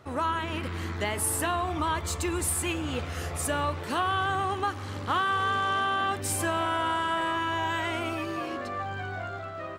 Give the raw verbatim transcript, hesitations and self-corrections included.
Right, there's so much to see, so come outside.